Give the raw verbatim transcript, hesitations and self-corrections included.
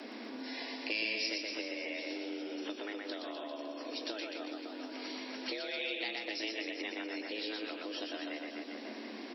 que es este, un documento histórico que hoy la expresidenta Cristina Fernández de Kirchner lo puso sobre